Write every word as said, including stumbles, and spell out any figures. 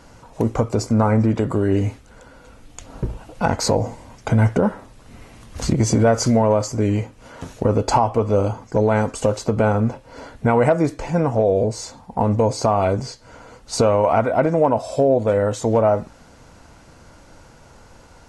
we put this ninety degree axle connector. So you can see that's more or less the where the top of the, the lamp starts to bend. Now we have these pinholes on both sides, so I, I didn't want a hole there, so what I've